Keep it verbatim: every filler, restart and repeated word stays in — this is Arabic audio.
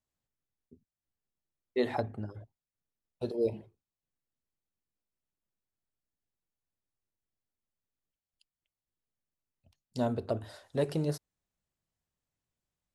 إلى حد ما. أدوية. نعم بالطبع. لكن يص...